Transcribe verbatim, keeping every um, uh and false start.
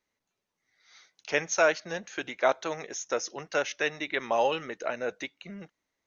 Kennzeichnend für die Gattung ist das unterständige Maul mit einer dicken